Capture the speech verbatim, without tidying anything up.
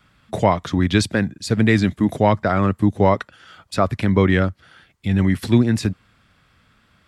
Quoc. So we just spent seven days in Phu Quoc, the island of Phu Quoc, south of Cambodia. And then we flew into